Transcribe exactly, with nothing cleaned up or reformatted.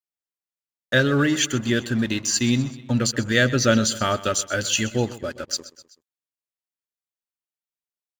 Ellery studierte Medizin, um das Gewerbe seines Vaters als Chirurg weiterzuführen.